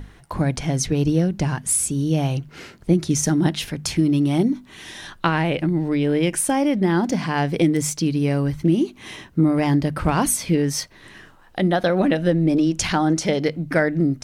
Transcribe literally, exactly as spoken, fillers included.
cortez radio dot c a. Thank you so much for tuning in. I am really excited now to have in the studio with me Miranda Cross, who's another one of the many talented garden